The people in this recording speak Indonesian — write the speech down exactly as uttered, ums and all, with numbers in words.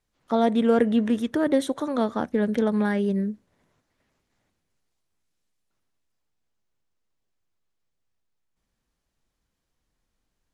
Kalau di luar Ghibli gitu ada suka nggak Kak film-film lain?